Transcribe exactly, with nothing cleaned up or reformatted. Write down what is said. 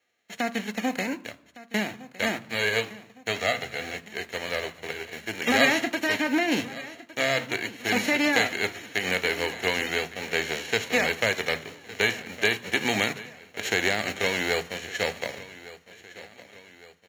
Staat het er ook in? Ja. Ja, ja. Nee, heel, heel duidelijk. En ik, ik kan me daar ook volledig in vinden. Maar de rechterpartij gaat mee. Ja, de, ik vind, kijk, het ging net even over kroonjuweel van D zesenzestig. Ja. Maar in feite dat deze, deze, dit moment het C D A een kroonjuweel van zichzelf bouwt.